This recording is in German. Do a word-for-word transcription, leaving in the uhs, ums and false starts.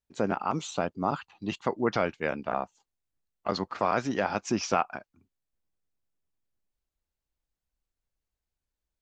seine Amtszeit macht, nicht verurteilt werden darf. Also quasi, er hat sich, sa-